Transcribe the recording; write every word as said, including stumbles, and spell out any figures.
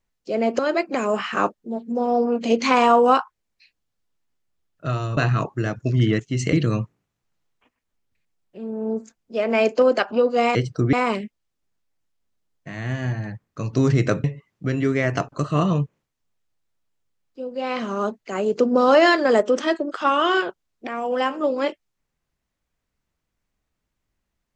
Giờ này tôi bắt đầu học một môn thể thao á. Ờ, bà học là môn gì vậy? Chia sẻ được không? Ừm, Dạo này tôi tập yoga. Để cho tôi biết. À, còn tôi thì tập bên yoga tập có khó không? Yoga họ tại vì tôi mới á nên là tôi thấy cũng khó, đau lắm luôn ấy.